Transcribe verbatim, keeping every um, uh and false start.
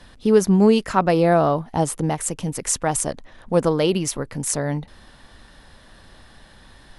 He was muy caballero, as the Mexicans express it, where the ladies were concerned.